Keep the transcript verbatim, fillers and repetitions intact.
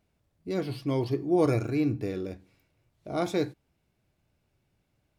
Jeesus nousi vuoren rinteelle ja asettui